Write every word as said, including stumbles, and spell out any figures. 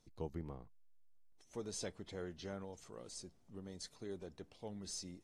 יקוב עמה. For the Secretary General, for us, it remains clear that diplomacy